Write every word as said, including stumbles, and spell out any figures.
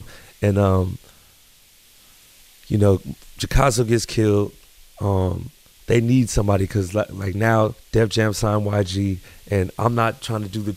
And, um, you know, Jakazo gets killed. Um, they need somebody because, like, like now, Def Jam signed Y G, and I'm not trying to do the